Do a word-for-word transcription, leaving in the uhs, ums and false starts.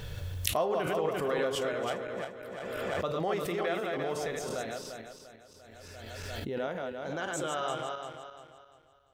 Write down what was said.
I wouldn't have thought of Dorito straight away, but the more you think about it, the more sense it makes. You know, and that's uh,